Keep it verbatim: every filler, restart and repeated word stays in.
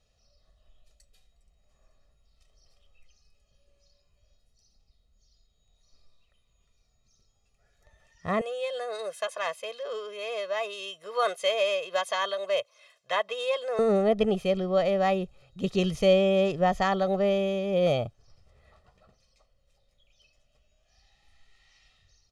Anielnu sasraselu e vai guvonse ibasalongbe dadielnu medniselu e vai gikilse ibasalongbe